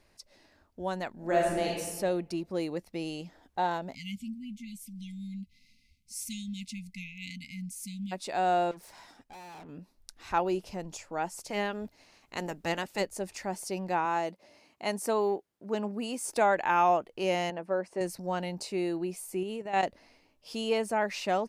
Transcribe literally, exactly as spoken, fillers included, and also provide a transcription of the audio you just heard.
one that resonates so deeply with me. Um, and I think we just learn so much of God and so much of um, how we can trust him and the benefits of trusting God. And so when we start out in verses one and two, we see that he is our shelter.